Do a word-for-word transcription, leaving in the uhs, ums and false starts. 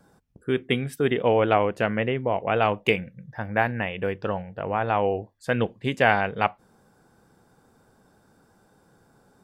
คือ Think Studio เราจะไม่ได้บอกว่าเราเก่งทางด้านไหนโดยตรงแต่ว่าเราสนุกที่จะรับ